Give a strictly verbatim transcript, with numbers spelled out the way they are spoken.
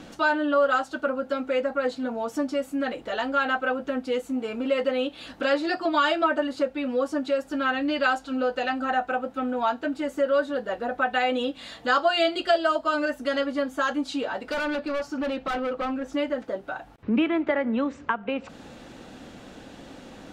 పాలనలో రాష్ట్ర ప్రభుత్వం పేద ప్రజలను మోసం చేసిందని, తెలంగాణ ప్రభుత్వం చేసిందేమీ లేదని, ప్రజలకు మాయమాటలు చెప్పి మోసం చేస్తున్నారని, రాష్ట్రంలో తెలంగాణ ప్రభుత్వంను అంతం చేసే రోజులు దగ్గర పడ్డాయని, రాబోయే ఎన్నికల్లో కాంగ్రెస్ ఘన విజయం సాధించి అధికారంలోకి వస్తుందని పలువురు కాంగ్రెస్ నేతలు తెలిపారు. నిరంతర న్యూస్ అప్డేట్స్